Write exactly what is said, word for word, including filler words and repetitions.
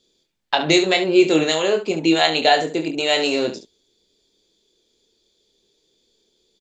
अब देखो मैंने ये थोड़ी ना बोला कितनी बार निकाल सकते हो कितनी बार नहीं हो।